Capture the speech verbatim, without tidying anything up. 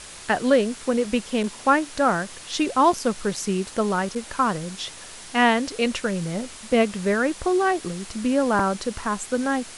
At length, when it became quite dark, she also perceived the lighted cottage, and, entering it, begged very politely to be allowed to pass the night